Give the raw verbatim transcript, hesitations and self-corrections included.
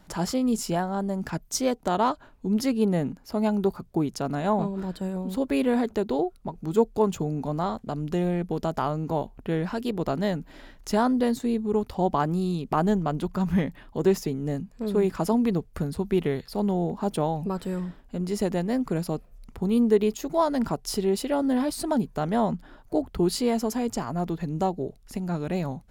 자신이 지향하는 가치에 따라 움직이는 성향도 갖고 있잖아요. 어, 맞아요. 소비를 할 때도 막 무조건 좋은 거나 남들보다 나은 거를 하기보다는 제한된 수입으로 더 많이 많은 만족감을 얻을 수 있는 음. 소위 가성비 높은 소비를 선호하죠. 맞아요. 엠지세대는 그래서 본인들이 추구하는 가치를 실현을 할 수만 있다면 꼭 도시에서 살지 않아도 된다고 생각을 해요.